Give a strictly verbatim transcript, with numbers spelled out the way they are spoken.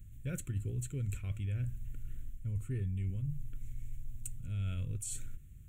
Yeah, that's pretty cool. Let's go ahead and copy that, and we'll create a new one. Uh, let's